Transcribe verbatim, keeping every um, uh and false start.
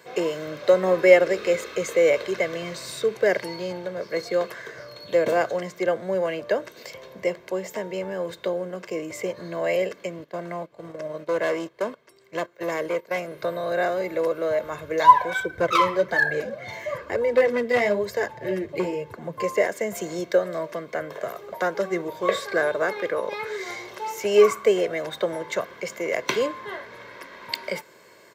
en tono verde, que es este de aquí. También es súper lindo, me pareció de verdad un estilo muy bonito. Después también me gustó uno que dice Noel en tono como doradito, la, la letra en tono dorado y luego lo demás blanco, súper lindo también. A mí realmente me gusta eh, como que sea sencillito, no con tanto, tantos dibujos, la verdad, pero sí este me gustó mucho, este de aquí.